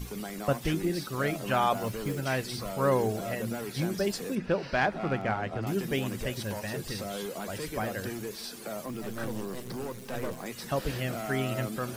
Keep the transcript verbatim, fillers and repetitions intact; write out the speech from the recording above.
but they did a great job of humanizing Crow, and you basically felt bad for the guy because he was being taken advantage by Spider, and then helping him, freeing him from